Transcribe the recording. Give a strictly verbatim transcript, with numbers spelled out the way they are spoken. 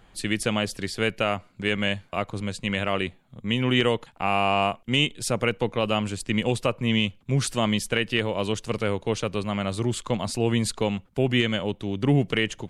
si vicemajstri sveta, vieme, ako sme s nimi hrali minulý rok a my sa predpokladám, že s tými ostatnými mužstvami z tretieho a zo štvrtého koša, to znamená s Ruskom a Slovinskom, pobijeme o tú druhú priečku.